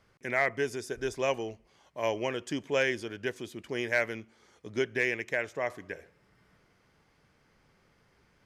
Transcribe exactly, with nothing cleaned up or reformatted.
In our business at this level, uh, one or two plays are the difference between having a good day and a catastrophic day.